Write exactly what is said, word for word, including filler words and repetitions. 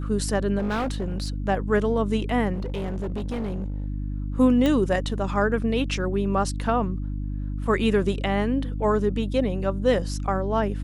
who said in the mountains that riddle of the end and the beginning, who knew that to the heart of nature we must come, for either the end or the beginning of this our life.